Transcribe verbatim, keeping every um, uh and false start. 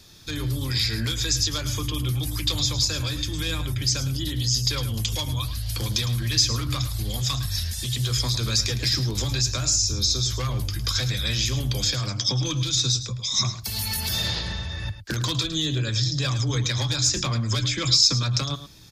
Rouge, le festival photo de Maucoutan-sur-Sèvre est ouvert depuis samedi. Les visiteurs ont trois mois pour déambuler sur le parcours. Enfin, l'équipe de France de basket joue au vent d'espace ce soir au plus près des régions pour faire la promo de ce sport. Le cantonnier de la ville d'Hervaux a été renversé par une voiture ce matin.